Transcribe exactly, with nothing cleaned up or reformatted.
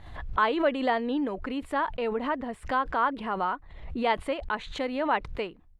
आईवडिलांनी नोकरीचा एवढा धसका का घ्यावा, याचे आश्चर्य वाटते.